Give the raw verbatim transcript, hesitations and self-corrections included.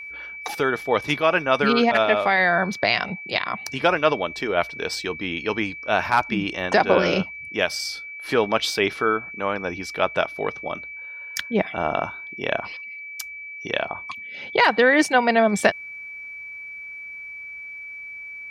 third or fourth. He got another. He had uh, a firearms ban. Yeah. He got another one too after this. You'll be you'll be uh, happy and doubly. Uh, yes, feel much safer knowing that he's got that fourth one. Yeah. Uh, yeah. Yeah. Yeah. There is no minimum sentence.